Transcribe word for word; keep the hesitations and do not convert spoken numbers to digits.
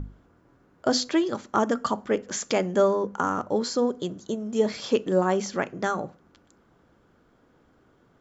A string of other corporate scandals are also in Indian headlines right now